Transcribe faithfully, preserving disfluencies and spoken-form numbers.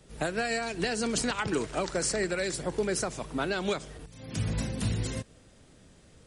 هذايا لازم مش نعملوه. هاكا السيد رئيس الحكومة يصفق معناها موافق.